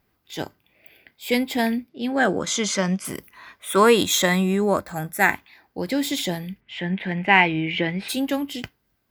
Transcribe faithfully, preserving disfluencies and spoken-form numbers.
者。宣称因为我是神子，所以神与我同在，我就是神，神存在于人心中之